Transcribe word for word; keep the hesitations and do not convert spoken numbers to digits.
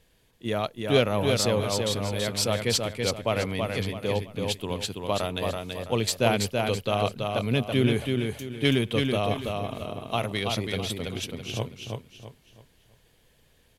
ja, ja työrauhan seurauksena jaksaa keskittyä paremmin ja sitten oppimistulokset paranee. Oliko tämä nyt tota, tämmöinen tyly, tyly, tyly tota, arvio siitä, mistä on kysymys?